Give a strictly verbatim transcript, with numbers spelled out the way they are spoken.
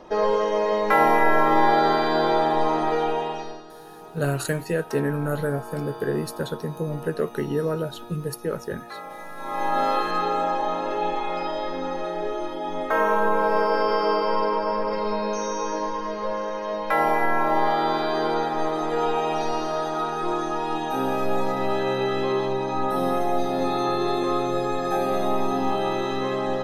La agencia tiene una redacción de periodistas a tiempo completo que lleva las investigaciones.